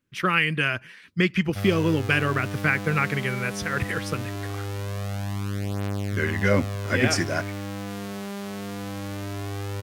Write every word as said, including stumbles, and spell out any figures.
trying to make people feel a little better about the fact they're not going to get in that Saturday or Sunday car. There you go. I yeah. can see that.